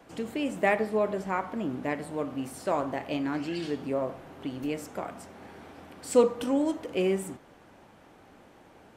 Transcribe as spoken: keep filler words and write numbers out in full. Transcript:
to face. That is what is happening. That is what we saw, the energy with your previous cards. So truth is